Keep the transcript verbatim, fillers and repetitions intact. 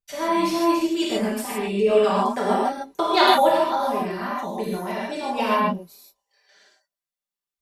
ใช่ใช่ที่มีแต่น้ำใสอย่างเดียวเนาะแต่ว่าต้มยำเขาก็ทำอร่อยนะของตีน้อยอะพี่ลองยัง